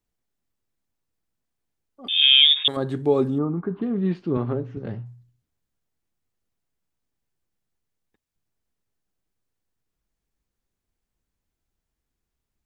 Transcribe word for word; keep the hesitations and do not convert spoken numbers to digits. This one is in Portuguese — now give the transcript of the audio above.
Chamar de bolinha eu nunca tinha visto antes, velho.